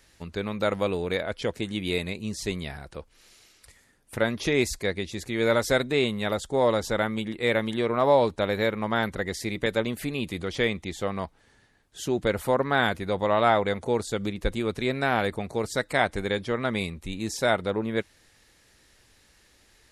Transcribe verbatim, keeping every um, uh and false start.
non dar valore a ciò che gli viene insegnato. Francesca che ci scrive dalla Sardegna: la scuola sarà, era migliore una volta, l'eterno mantra che si ripete all'infinito, i docenti sono super formati, dopo la laurea un corso abilitativo triennale, concorso a cattedre, aggiornamenti, il sardo all'università